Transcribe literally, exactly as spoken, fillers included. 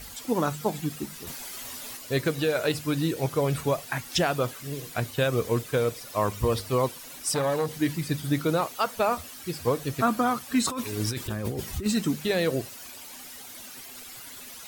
pour la force du truc. Quoi. Et comme dit Icebody, encore une fois, A C A B à fond, A C A B, all cops are bastards. C'est vraiment tous les flics, c'est tous des connards, à part Chris Rock, effectivement. À part Chris Rock. Euh, Zeki. Un héros. Et c'est tout. Qui est un héros.